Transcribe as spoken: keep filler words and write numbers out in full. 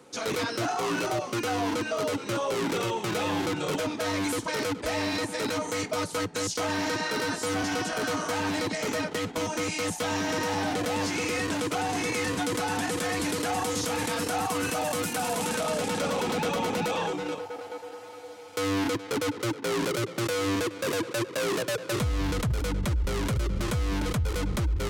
Shorty got low, low, low, low, low, low, low, low. Them baggy sweatpants and the Reeboks with the straps. Turn around and get that big booty is fat. She in the front, he in the front, and then you know. Shorty got low, low, low, low, low, low, low, low.